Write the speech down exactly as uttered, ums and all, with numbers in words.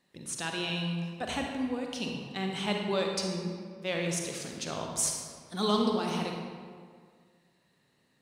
been studying, but had been working and had worked in various different jobs. And along the way had a